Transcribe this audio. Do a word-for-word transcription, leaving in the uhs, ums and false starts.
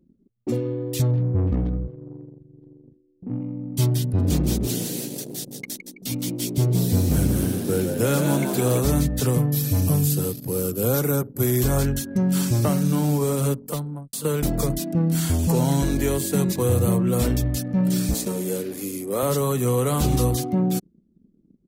Monte adentro, no se puede respirar. Las nubes están más cerca, con Dios se puede hablar. Soy el jíbaro llorando.